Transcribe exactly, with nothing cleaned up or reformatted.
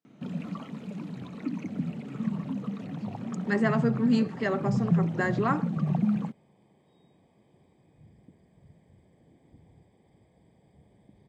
Mas ela foi pro Rio porque ela passou na faculdade lá?